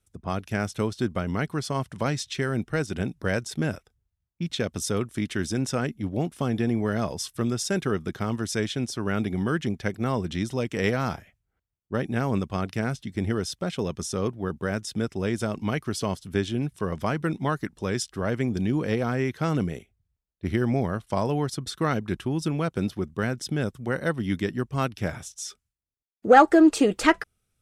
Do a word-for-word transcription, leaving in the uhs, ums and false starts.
the podcast hosted by Microsoft Vice Chair and President Brad Smith. Each episode features insight you won't find anywhere else from the center of the conversation surrounding emerging technologies like A I. Right now on the podcast, you can hear a special episode where Brad Smith lays out Microsoft's vision for a vibrant marketplace driving the new A I economy. To hear more, follow or subscribe to Tools and Weapons with Brad Smith wherever you get your podcasts. Welcome to Tech